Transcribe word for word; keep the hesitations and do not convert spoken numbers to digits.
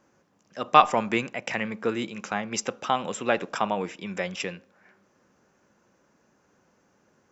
apart from being academically inclined Mister Pang also like to come up with invention